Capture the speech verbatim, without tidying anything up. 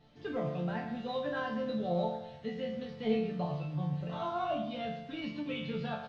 Typical man who's organising the walk. This is Mister Higginbottom, Humphrey. Ah, yes, pleased to meet you, sir.